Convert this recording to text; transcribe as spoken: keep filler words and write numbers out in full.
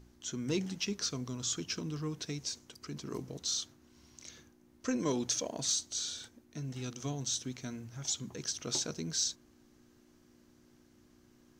to make the jig, so I'm going to switch on the rotate to print the robots. Print mode fast. In the advanced we can have some extra settings.